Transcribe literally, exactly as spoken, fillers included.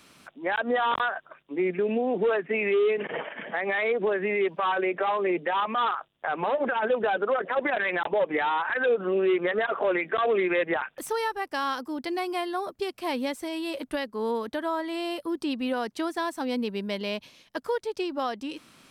များများဒီလူမှုဖွဲ့စည်းတွေနိုင်ငံရေးဖွဲ့စည်းတွေပါလေကောင်းလေဒါမှမဟုတ်တာလို့တာတို့ကထောက်ပြနေတာပေါ့ဗျာအဲ့လိုလူတွေများများခေါ်လေကောင်းလေပဲဗျအစိုးရဘက်ကအခုတနိုင်ငံလုံးအပြစ်ခတ်ရက်စဲရေးအတွက်ကိုတော်တော်လေးဥတီပြီးတော့စ조사ဆောင်ရွက်နေပေမဲ့လည်းအခုထိထိပေါ့ဒီ